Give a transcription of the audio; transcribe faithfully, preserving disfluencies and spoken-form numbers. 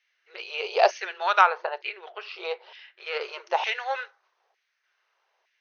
يقسم المواد على سنتين ويخش يمتحنهم